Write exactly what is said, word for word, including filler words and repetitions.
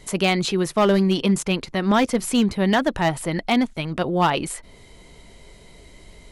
Again, she was following the instinct that might have seemed to another person anything but wise.